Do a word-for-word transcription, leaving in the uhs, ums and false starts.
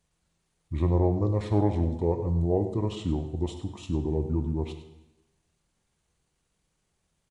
Generalment això resulta en l'alteració o destrucció de la biodiversitat.